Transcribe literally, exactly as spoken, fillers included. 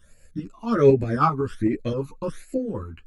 The Autobiography of a Ford.